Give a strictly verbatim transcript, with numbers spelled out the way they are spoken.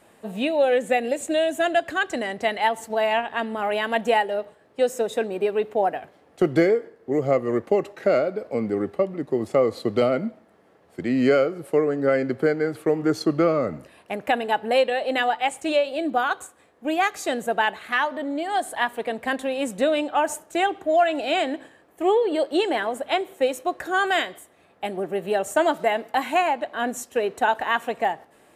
Viewers and listeners on the continent and elsewhere, I'm Mariama Diallo, your social media reporter. Today, we'll have a report card on the Republic of South Sudan, three years following our independence from the Sudan. And coming up later in our S T A inbox, reactions about how the newest African country is doing are still pouring in through your emails and Facebook comments. And we'll reveal some of them ahead on Straight Talk Africa.